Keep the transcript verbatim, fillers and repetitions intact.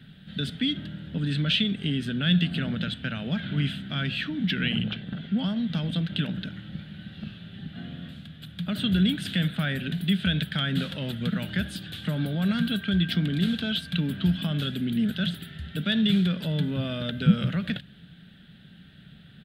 The speed of this machine is ninety kilometers per hour with a huge range, one thousand kilometers. Also, the Lynx can fire different kind of rockets from one hundred twenty-two millimeters to two hundred millimeters, depending on uh, the rocket